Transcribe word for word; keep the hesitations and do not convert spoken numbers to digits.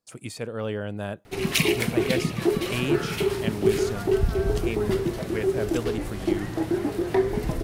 That's what you said earlier, and that with, I guess, age and wisdom came with ability for you